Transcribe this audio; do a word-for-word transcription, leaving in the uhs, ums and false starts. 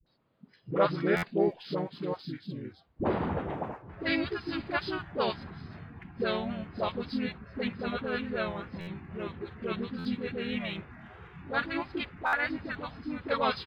Brasileiros poucos são os que eu assisto mesmo. Tem muitos filmes que eu acho toscos. Então, só continue pensando na televisão, assim, produtos de entretenimento. Mas tem uns que parecem ser toscos que eu gosto.